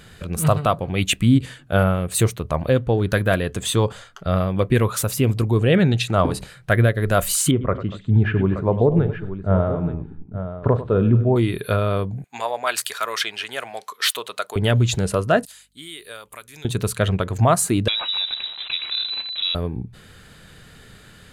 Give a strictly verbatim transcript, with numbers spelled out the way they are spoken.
стартапам, эйч пи, э, все, что там Apple и так далее, это все, э, во-первых, совсем в другое время начиналось, тогда, когда все практически ниши были свободны, э, просто любой э, маломальски хороший инженер мог что-то такое необычное создать и э, продвинуть это, скажем так, в массы и